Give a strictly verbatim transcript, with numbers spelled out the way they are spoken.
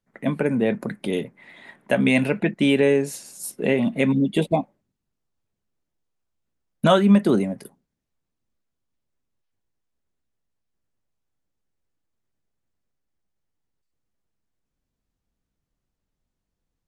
emprender porque también repetir es en, en muchos... No, dime tú, dime tú.